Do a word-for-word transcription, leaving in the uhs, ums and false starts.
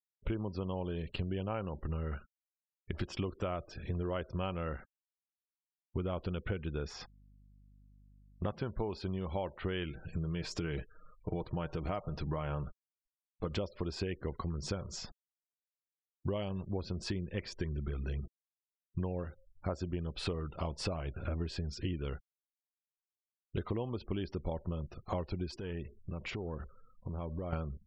Primo Zanoli can be an eye-opener if it's looked at in the right manner, without any prejudice. Not to impose a new hard trail in the mystery of what might have happened to Brian, but just for the sake of common sense. Brian wasn't seen exiting the building, nor has he been observed outside ever since either. The Columbus Police Department are to this day not sure on how Brian